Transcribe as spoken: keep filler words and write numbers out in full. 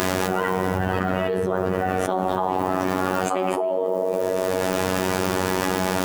This one, so tall, sexy.